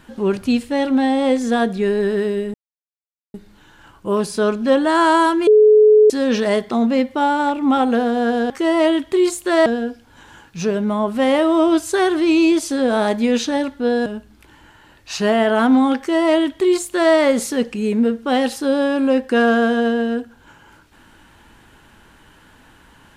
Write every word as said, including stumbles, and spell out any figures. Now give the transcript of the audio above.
pour t'y faire mes adieux. Au sort de la mise, j'ai tombé par malheur. Quelle tristesse! Je m'en vais au service, adieu cher peu. Cher amant, quelle tristesse qui me perce le cœur.